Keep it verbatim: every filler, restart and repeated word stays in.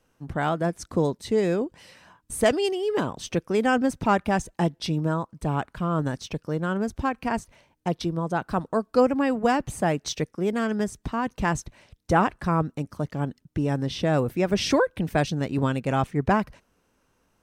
I'm proud. That's cool too. Send me an email, strictlyanonymouspodcast at gmail dot com. That's strictlyanonymouspodcast at gmail dot com. Or go to my website, strictlyanonymouspodcast dot com, and click on Be on the Show. If you have a short confession that you want to get off your back,